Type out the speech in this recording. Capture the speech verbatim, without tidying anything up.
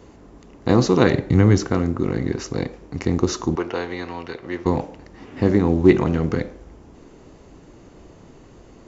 and also like in a way it's kind of good I guess, like you can go scuba diving and all that without having a weight on your back.